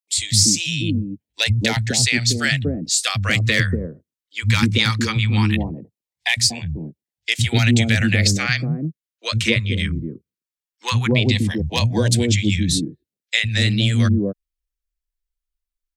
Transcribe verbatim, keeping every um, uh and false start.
to see, like Doctor Sam's friend, stop right there. You got the outcome you wanted. Excellent. If you want to do better next time, what can you do? What would be different? What words would you use? And then you are